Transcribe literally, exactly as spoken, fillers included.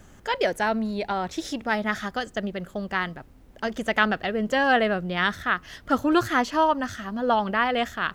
ก็เดี๋ยวจะมีเอ่อที่คิดไว้นะคะก็จะมีเป็นโครงการแบบกิจกรรมแบบแอดเวนเจอร์อะไรแบบนี้ค่ะเผื่อคุณลูกค้าชอบนะคะมาลองได้เลยค่ะ